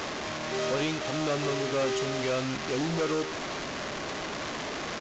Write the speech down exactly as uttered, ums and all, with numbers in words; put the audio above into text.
어린 감람나무가 존귀한 열매로